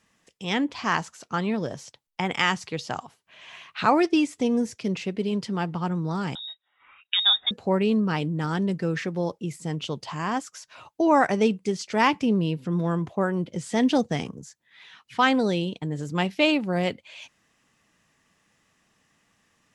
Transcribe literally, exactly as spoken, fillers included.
and tasks on your list and ask yourself, how are these things contributing to my bottom line? Supporting my non-negotiable essential tasks, or are they distracting me from more important essential things? Finally, and this is my favorite,